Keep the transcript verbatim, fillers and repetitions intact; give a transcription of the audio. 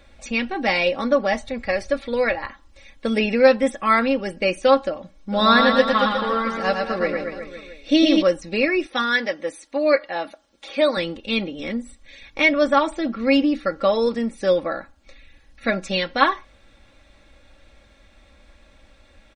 Tampa Bay on the western coast of Florida. The leader of this army was De Soto, one of the conquerors of Peru. He was very fond of the sport of killing Indians and was also greedy for gold and silver. From Tampa,